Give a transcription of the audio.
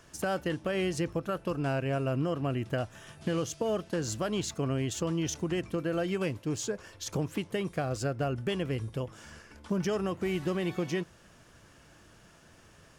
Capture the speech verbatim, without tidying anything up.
L'estate il paese potrà tornare alla normalità. Nello sport svaniscono i sogni scudetto della Juventus, sconfitta in casa dal Benevento. Buongiorno, qui Domenico Gentile.